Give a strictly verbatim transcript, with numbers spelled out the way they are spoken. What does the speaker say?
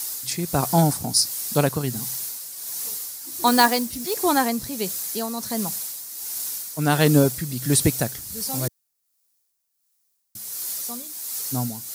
tués par an en France, dans la corrida. En arène publique ou en arène privée et en entraînement? En arène publique, le spectacle. deux cent mille? cent mille? Non, moins.